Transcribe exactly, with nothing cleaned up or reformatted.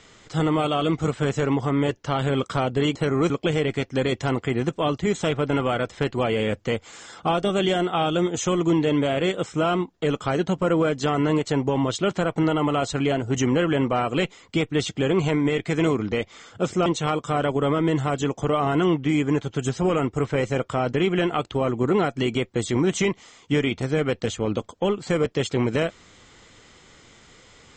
Tanımal alim Profesör Muhammed Tahir Kadri teröristlik hareketleri tanqid edip altı yüz sayfadan ibaret fetva ýetdi. Ada bilýän alim şol günden bäri İslam el-Qaida topary we janyň geçen bombaçylar tarapyndan amal açyrylýan hüjümler bilen bagly gepleşikleriň hem merkezine urildi. İslam halkara gurama Minhajul Qur'anyň düýbini tutucusy bolan Profesör Kadri bilen aktual gurun atly gepleşigimiz üçin ýöri tezebetdeş boldyk. Ol sebetdeşligimizde